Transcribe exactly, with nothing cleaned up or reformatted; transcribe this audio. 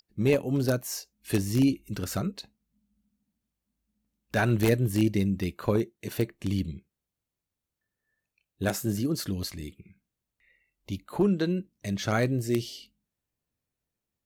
mehr Umsatz für Sie interessant? Dann werden Sie den Decoy-Effekt lieben. Lassen Sie uns loslegen. Die Kunden entscheiden sich